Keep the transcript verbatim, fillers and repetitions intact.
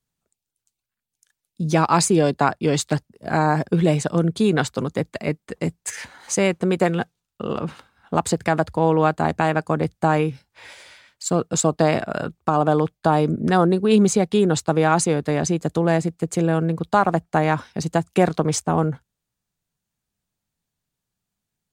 ja asioita, joista ää, yleisö on kiinnostunut. Että et, et se, että miten lapset käyvät koulua tai päiväkodit tai so, sote-palvelut, tai ne on niin kuin ihmisiä kiinnostavia asioita ja siitä tulee sitten, että sille on niin kuin tarvetta ja, ja sitä kertomista on